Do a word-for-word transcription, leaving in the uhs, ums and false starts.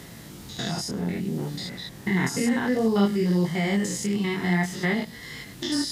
Just the way you want it. Now, see that little lovely little hair that's sticking out there after it? Just